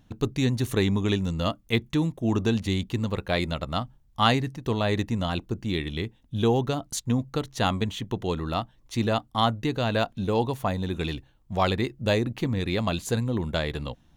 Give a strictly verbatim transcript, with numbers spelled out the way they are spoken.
നാൽപ്പത്തിയഞ്ച് ഫ്രെയിമുകളിൽ നിന്ന് ഏറ്റവും കൂടുതൽ ജയിക്കുന്നവർക്കായി നടന്ന ആയിരത്തി തൊള്ളായിരത്തി നാൽപ്പത്തിയേഴിലെ ലോക സ്നൂക്കർ ചാമ്പ്യൻഷിപ്പ് പോലുള്ള ചില ആദ്യകാല ലോക ഫൈനലുകളിൽ വളരെ ദൈർഘ്യമേറിയ മത്സരങ്ങളുണ്ടായിരുന്നു.